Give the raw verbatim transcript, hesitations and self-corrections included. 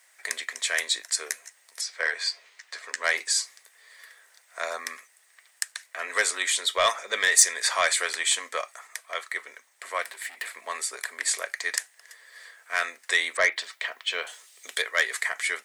and you can change it to, to various different rates. Um, and resolution as well. At the minute it's in its highest resolution, but I've given provided a few different ones that can be selected. And the rate of capture, the bit rate of capture of